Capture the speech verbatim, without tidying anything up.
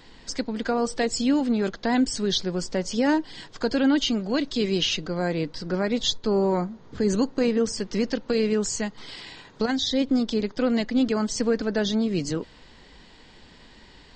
Опубликовал статью в «Нью-Йорк Таймс», вышла его статья, в которой он очень горькие вещи говорит. Говорит, что Facebook появился, Twitter появился, планшетники, электронные книги, он всего этого даже не видел.